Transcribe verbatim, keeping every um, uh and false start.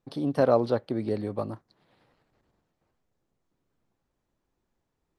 Ki Inter alacak gibi geliyor bana.